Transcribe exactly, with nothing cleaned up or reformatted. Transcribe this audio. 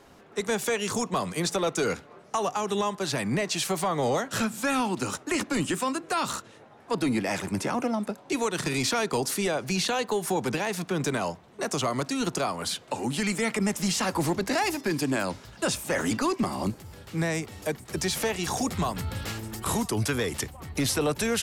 Ik ben Ferry Goedman, installateur. Alle oude lampen zijn netjes vervangen, hoor. Geweldig! Lichtpuntje van de dag. Wat doen jullie eigenlijk met die oude lampen? Die worden gerecycled via Wecycle voor bedrijven punt n l. Net als armaturen trouwens. Oh, jullie werken met Wecycle voor bedrijven punt n l. Dat is very good, man. Nee, het, het is Ferry Goedman. Goed om te weten. Installateurs